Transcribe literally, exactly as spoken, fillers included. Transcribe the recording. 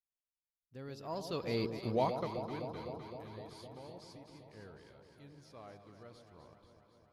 There is also a walk-up window and a small seating area inside the restaurant.